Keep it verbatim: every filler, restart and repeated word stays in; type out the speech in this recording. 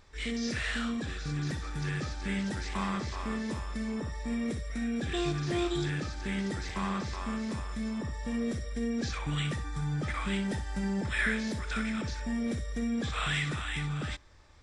It fails. Respond. Get ready. Respond. Slowly. Going. Clearance. Protections. Fine. Fine.